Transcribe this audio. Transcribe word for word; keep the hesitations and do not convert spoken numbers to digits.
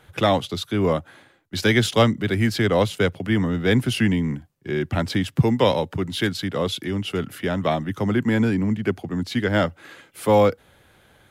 Claus, der skriver, hvis der ikke er strøm, vil der helt sikkert også være problemer med vandforsyningen, øh, parentes pumper og potentielt set også eventuelt fjernvarme. Vi kommer lidt mere ned i nogle af de der problematikker her, for